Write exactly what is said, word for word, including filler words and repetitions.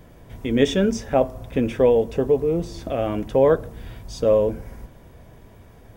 Emissions help control turbo boost, um, torque. So